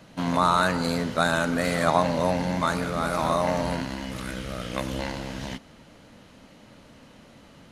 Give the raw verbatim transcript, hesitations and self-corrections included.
많이 밤에 엉엉 많이 와요.